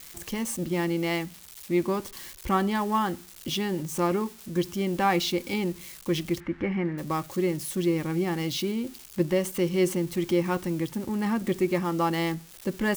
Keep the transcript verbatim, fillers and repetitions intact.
kes biyanine wî got piraniya wan jin zarok girtiyên Daişê ên ku ji girtîgehên hene li bakurên Sûriyeyê reviyane jî bi destê hêzên Tirkiyeyê hatin girtin û nehat girtîgehan dane. Di